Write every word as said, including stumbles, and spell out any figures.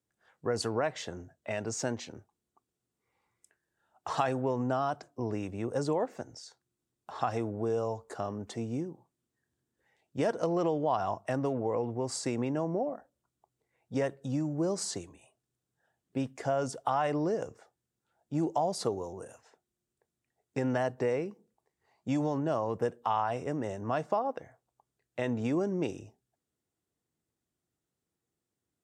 resurrection, and ascension. I will not leave you as orphans. I will come to you. Yet a little while, and the world will see me no more. Yet you will see me. Because I live, you also will live. In that day, you will know that I am in my Father, and you and me